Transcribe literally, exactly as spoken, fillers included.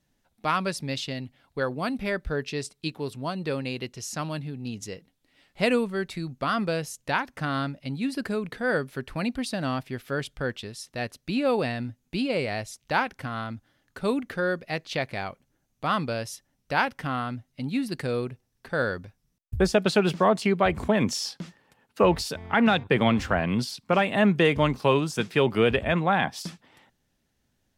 Bombas mission, where one pair purchased equals one donated to someone who needs it. Head over to bombas dot com and use the code CURB for twenty percent off your first purchase. That's B O M B A S dot com, code CURB at checkout. bombas dot com and use the code CURB. This episode is brought to you by Quince. Folks, I'm not big on trends, but I am big on clothes that feel good and last.